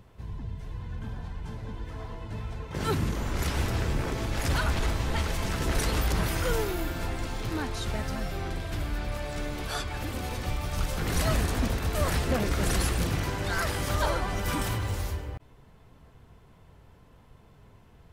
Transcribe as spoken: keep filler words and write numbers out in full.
Much better. Very good.